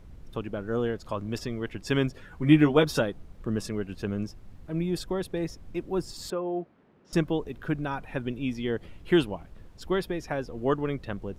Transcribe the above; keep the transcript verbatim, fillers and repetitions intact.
I told you about it earlier. It's called Missing Richard Simmons. We needed a website for Missing Richard Simmons. I'm going to use Squarespace. It was so simple. It could not have been easier. Here's why. Squarespace has award-winning templates